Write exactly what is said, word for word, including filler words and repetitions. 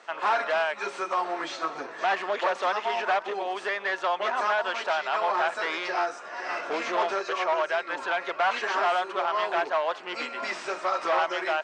هر کی صدامو میشنوه. مجموع کسانی که هیچ ربطی به حوزه نظامی هم نداشتن اما تحت این هجوم به شهادت رسیدن که بخششون الان تو همین قطعات میبینید. تو همین